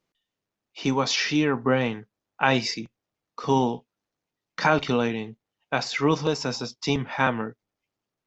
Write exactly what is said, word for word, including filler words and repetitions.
He was sheer brain, icy, cool, calculating, as ruthless as a steam hammer.